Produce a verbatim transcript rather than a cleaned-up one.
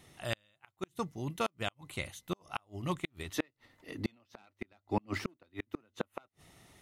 Eh, a questo punto abbiamo chiesto a uno che invece eh, Dino Sarti l'ha conosciuta, addirittura ci ha fatto